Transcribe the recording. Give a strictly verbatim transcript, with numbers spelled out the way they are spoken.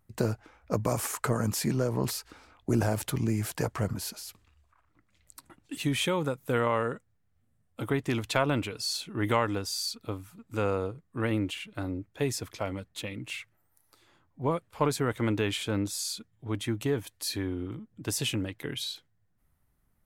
the above current sea levels will have to leave their premises. You show that there are a great deal of challenges regardless of the range and pace of climate change. What policy recommendations would you give to decision makers?